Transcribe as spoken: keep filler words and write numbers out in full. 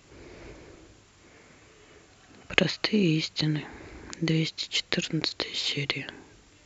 простые истины двести четырнадцатая серия